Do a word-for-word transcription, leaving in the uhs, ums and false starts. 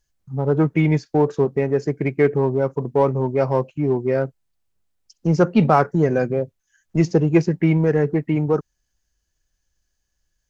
हमारा जो team sports होते हैं, जैसे क्रिकेट हो गया, फुटबॉल हो गया, हॉकी हो गया, इन सब की बात ही अलग है। जिस तरीके से टीम में रह के टीम वर्क